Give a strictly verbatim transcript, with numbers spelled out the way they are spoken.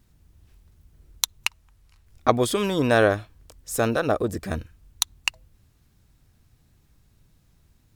Abosom no nyinara, Sanda na odi kan.